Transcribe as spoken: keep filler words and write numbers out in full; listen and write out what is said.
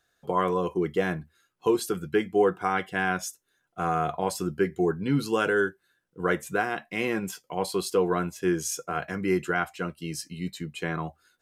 Barlow, who, again, host of the Big Board podcast, uh, also the Big Board newsletter, writes that, and also still runs his uh, N B A Draft Junkies YouTube channel.